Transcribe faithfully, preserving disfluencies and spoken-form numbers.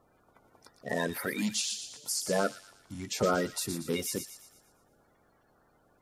And for each step, you try to basic